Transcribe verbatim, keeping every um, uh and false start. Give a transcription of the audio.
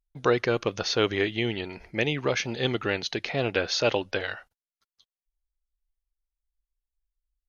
breakup of the Soviet Union, many Russian immigrants to Canada settled there.